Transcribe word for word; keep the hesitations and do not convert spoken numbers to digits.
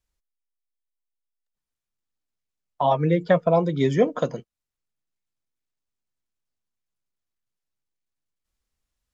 Hamileyken falan da geziyor mu kadın?